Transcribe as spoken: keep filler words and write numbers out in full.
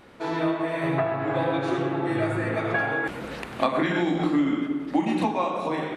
아 그리고 그 모니터가 거의